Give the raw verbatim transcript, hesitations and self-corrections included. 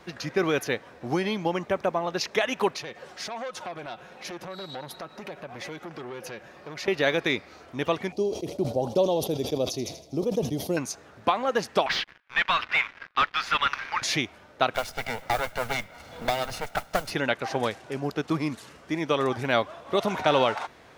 জিতে রয়েছে, winning মোমেন্টামটা Bangladesh carry করছে, সহজ হবে না, সেই ধরনের মনস্তাত্ত্বিক একটা বিষয় কিন্তু রয়েছে। এবং সেই জায়গাতেই নেপাল কিন্তু একটু বকডাউন অবস্থায় দেখতে পাচ্ছি। Look at the difference, Bangladesh দশ, নেপাল তিন। আব্দুজ্জামান মুন্সি তার কাছ থেকে আরো একটা রেড। বাংলাদেশের কাপ্তান ছিলেন একটা সময়, এই মুহূর্তে তুহিন, তিনি দলের অধিনায়ক, প্রথম খেলোয়াড়।